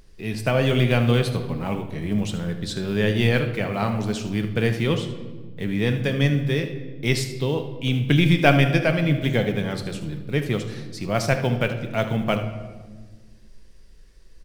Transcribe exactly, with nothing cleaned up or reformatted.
Estaba yo ligando esto con algo que vimos en el episodio de ayer, que hablábamos de subir precios. Evidentemente, esto implícitamente también implica que tengas que subir precios. Si vas a compartir... A compartir